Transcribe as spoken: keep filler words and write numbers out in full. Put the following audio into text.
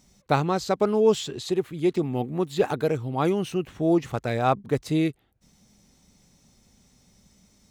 طہماسپن اوس صرف ییٚتہِ موٚنگمُت زِ اگر ہمایوں سُنٛد فوج فتح یاب گژھِ۔